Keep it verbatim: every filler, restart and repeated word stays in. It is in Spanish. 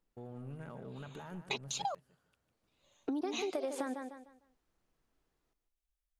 una, o una planta, no sé. Mira qué interesante.